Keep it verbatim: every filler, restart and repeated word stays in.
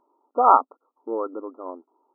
"Stop!" roared Little John.